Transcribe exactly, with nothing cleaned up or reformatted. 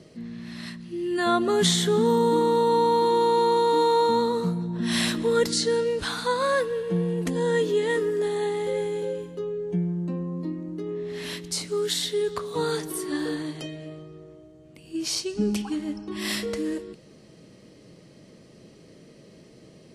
那么说，我真盼的眼泪，就是挂在你心田的